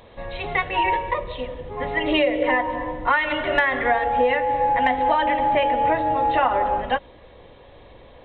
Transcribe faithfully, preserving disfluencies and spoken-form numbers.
She sent me here to fetch you. Listen here, Captain. I'm in command around here, and my squadron has taken personal charge of the